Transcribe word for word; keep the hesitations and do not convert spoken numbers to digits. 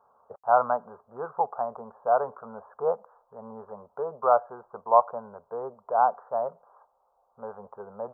How to make this beautiful painting starting from the sketch, then using big brushes to block in the big dark shapes, moving to the mid